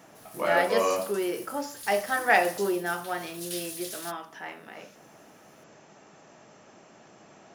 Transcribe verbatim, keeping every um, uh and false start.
ya just screw it cause I can't write a good enough one anyway in this amount of time right